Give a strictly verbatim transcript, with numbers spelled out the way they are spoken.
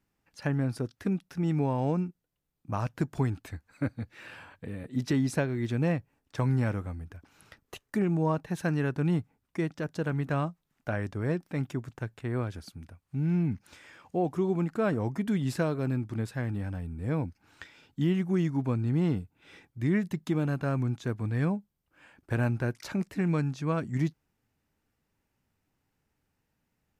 살면서 틈틈이 모아온 마트 포인트. 예, 이제 이사 가기 전에 정리하러 갑니다. 티끌 모아 태산이라더니 꽤 짭짤합니다. 나이도에 땡큐 부탁해요 하셨습니다. 음, 어 그러고 보니까 여기도 이사 가는 분의 사연이 하나 있네요. 일구이구 번님이 늘 듣기만 하다 문자 보내요. 베란다 창틀 먼지와 유리